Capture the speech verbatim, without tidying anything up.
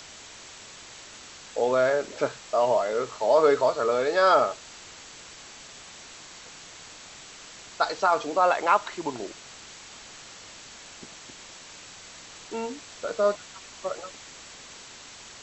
Ok, tao hỏi khó, hơi khó trả lời đấy nhá. Tại sao chúng ta lại ngáp khi buồn ngủ? Ừ, tại sao chúng ta lại ngáp?